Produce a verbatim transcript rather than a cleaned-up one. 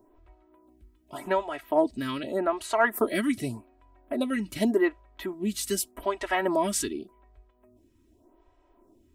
I know my fault now, and I'm sorry for everything. I never intended it to reach this point of animosity.